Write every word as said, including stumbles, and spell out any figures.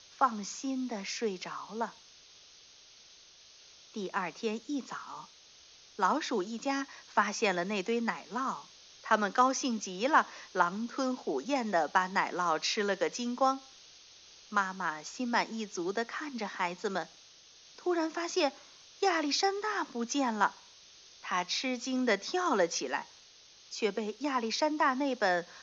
放心地睡着了。第二天一早，老鼠一家发现了那堆奶酪，他们高兴极了，狼吞虎咽地把奶酪吃了个精光。妈妈心满意足地看着孩子们，突然发现亚历山大不见了，她吃惊地跳了起来，却被亚历山大那本